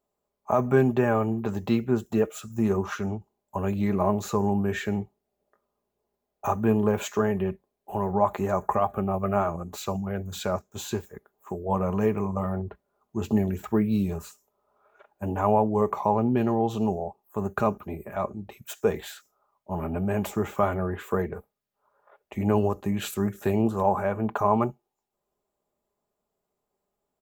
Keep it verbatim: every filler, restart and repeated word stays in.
I've been down to the deepest depths of the ocean on a year-long solo mission. I've been left stranded on a rocky outcropping of an island somewhere in the South Pacific for what I later learned was nearly three years. And now I work hauling minerals and ore for the company out in deep space on an immense refinery freighter. Do you know what these three things all have in common?